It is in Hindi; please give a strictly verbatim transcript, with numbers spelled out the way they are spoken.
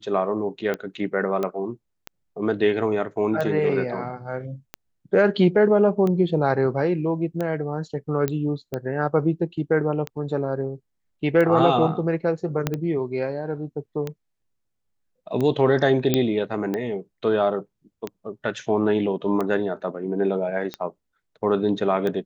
चला रहा हूँ नोकिया का कीपैड वाला फोन। और मैं देख रहा हूँ यार, फोन ही अरे चेंज कर देता हूँ। यार, तो यार कीपैड वाला फोन क्यों चला रहे हो भाई? लोग इतना एडवांस टेक्नोलॉजी यूज कर रहे हैं, आप अभी तक कीपैड वाला फोन चला रहे हो। कीपैड वाला फोन तो हाँ, मेरे ख्याल से बंद भी हो गया यार अभी तक तो। अब वो थोड़े टाइम के लिए लिया था मैंने। तो यार, टच फोन नहीं लो तो मजा नहीं आता भाई, मैंने लगाया हिसाब, थोड़े दिन चला के